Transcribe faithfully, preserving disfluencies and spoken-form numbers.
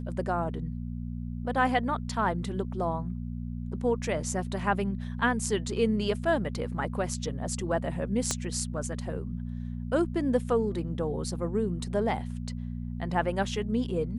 of the garden. But I had not time to look long. The portress, after having answered in the affirmative my question as to whether her mistress was at home, opened the folding doors of a room to the left, and having ushered me in,